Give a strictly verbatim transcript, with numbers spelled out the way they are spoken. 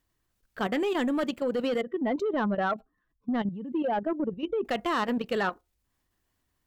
கடனை அனுமதிக்க உதவியதற்கு நன்றி ராமராவ். நான் இறுதியாக ஒரு வீட்டை கட்ட ஆரம்பிக்கலாம்.